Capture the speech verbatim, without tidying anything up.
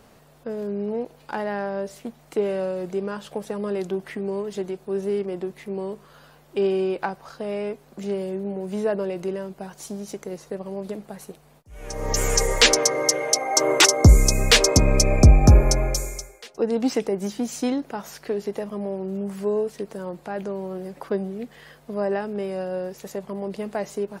Euh, non, à la suite des euh, démarches concernant les documents, j'ai déposé mes documents et après j'ai eu mon visa dans les délais impartis, c'était vraiment bien passé. Au début c'était difficile parce que c'était vraiment nouveau, c'était un pas dans l'inconnu, voilà, mais euh, ça s'est vraiment bien passé parce